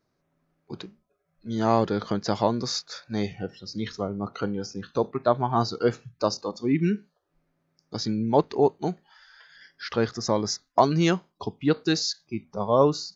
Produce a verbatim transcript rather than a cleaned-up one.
Oder, ja, oder ihr könnt es auch anders. Ne, öffnet das nicht, weil man kann das nicht doppelt aufmachen. Also öffnet das da drüben. Das in den Mod-Ordner. Streicht das alles an hier. Kopiert es. Geht da raus.